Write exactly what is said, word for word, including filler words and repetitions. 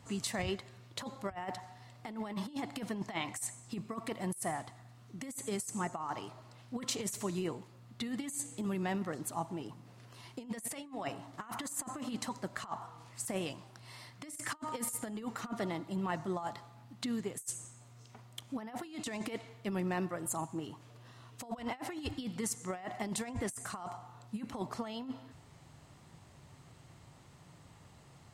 betrayed, took bread, and when he had given thanks, he broke it and said, "This is my body, which is for you. Do this in remembrance of me." In the same way, after supper he took the cup, saying, "This cup is the new covenant in my blood. Do this whenever you drink it in remembrance of me. For whenever you eat this bread and drink this cup, you proclaim